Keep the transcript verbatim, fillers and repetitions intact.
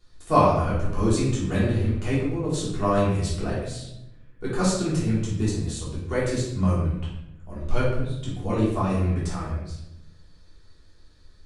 father proposing to render him capable of supplying his place, accustomed him to business of the greatest moment, on purpose to qualify him betimes.